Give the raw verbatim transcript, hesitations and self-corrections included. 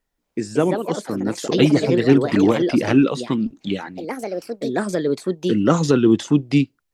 الزمن الزمن أصلا أصلا نفسه نفسه أي أي حاجة حاجة غير غير دلوقتي، هل دلوقتي، هل أصلا هل أصلا يعني يعني اللحظة اللي بتفوت دي اللحظة اللي بتفوت دي اللحظة اللي بتفوت دي